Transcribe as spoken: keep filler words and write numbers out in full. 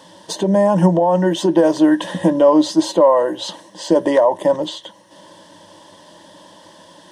"Just a man who wanders the desert and knows the stars," said the alchemist.